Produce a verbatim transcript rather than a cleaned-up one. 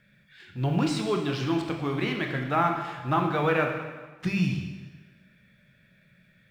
Но мы сегодня живем в такое время, когда нам говорят «ты».